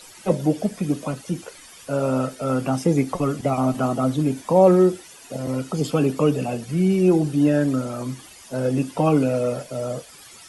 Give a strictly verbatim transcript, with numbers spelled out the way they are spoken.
il y a beaucoup plus de pratiques euh, euh, dans ces écoles, dans, dans, dans une école, euh, que ce soit l'école de la vie ou bien euh, euh, l'école euh, euh,